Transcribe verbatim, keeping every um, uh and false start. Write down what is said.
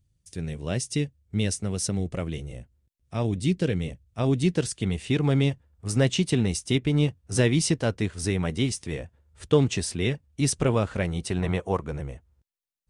власти, местного самоуправления. Аудиторами, аудиторскими фирмами в значительной степени зависит от их взаимодействия, в том числе и с правоохранительными органами.